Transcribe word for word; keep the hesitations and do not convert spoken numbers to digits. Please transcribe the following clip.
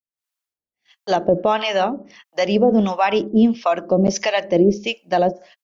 La pepònide deriva d'un ovari ínfer com és característic de les